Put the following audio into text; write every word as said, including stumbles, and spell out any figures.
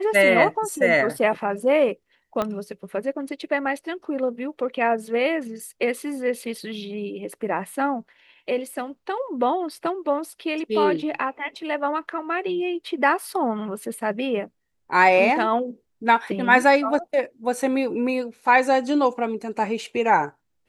Mas assim, eu Certo, aconselho você a certo. fazer quando você for fazer, quando você estiver mais tranquila, viu? Porque às vezes esses exercícios de respiração, eles são tão bons, tão bons que ele pode Sim. até te levar uma calmaria e te dar sono, você sabia? Ah, é? Então, Não, mas sim. aí você, você me, me faz ah, de novo para me tentar respirar.